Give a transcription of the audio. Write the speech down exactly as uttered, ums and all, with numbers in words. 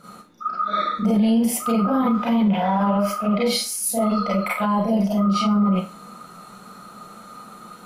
The names Peba and Panda are of British Celtic rather than Germanic.